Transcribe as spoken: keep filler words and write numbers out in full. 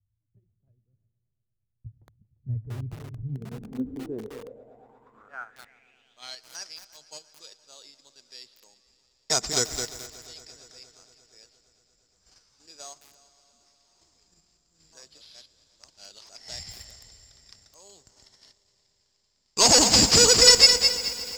Ecco, hier, dat is vervelend. Ja, maar hij ging gewoon poken terwijl iemand in base stond. Ja, tuurlijk. Nu wel. Netjes. Uh, dat is attack. Oh. LOL!